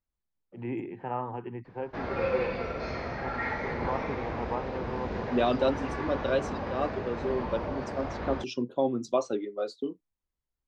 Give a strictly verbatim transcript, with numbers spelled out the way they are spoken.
in die, keine Ahnung, halt in die Türkei fliege, dafür im Master oder Hawaii oder sowas. Und Ja, und dann sind es immer dreißig Grad oder so und bei fünfundzwanzig kannst du schon kaum ins Wasser gehen, weißt du?